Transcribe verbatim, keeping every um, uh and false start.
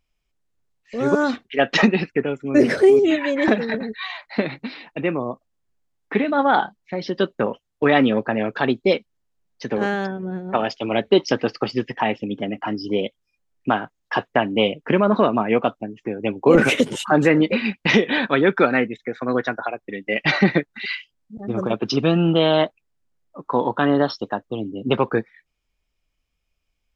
すごい好きだったんですけど、そのすごい有名ですね。でも、車は最初ちょっと親にお金を借りて、ちょっと買わしてもらって、ちょっと少しずつ返すみたいな感じで、まあ、買ったんで、車の方はまあ良かったんですけど、でもゴルフは完全に、まあ良くはないですけど、その後ちゃんと払ってるんで。でもこれやっぱ自分で、こうお金出して買ってるんで、で、僕、